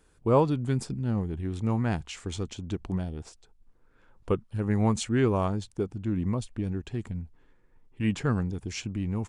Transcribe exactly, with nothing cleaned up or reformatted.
Well did Vincent know that he was no match for such a diplomatist. But having once realized that the duty must be undertaken, he determined that there should be no